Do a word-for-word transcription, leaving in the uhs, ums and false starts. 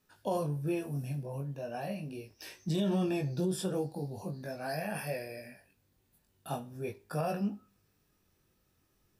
और वे उन्हें बहुत डराएंगे। जिन्होंने दूसरों को बहुत डराया है, अब वे कर्म